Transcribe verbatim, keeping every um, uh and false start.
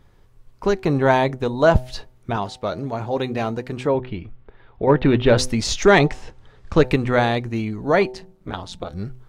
Click and drag the left mouse button while holding down the control key. Or to adjust the strength, click and drag the right mouse button